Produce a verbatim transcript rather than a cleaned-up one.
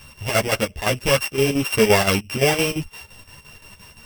have like a podcast thing, so I joined,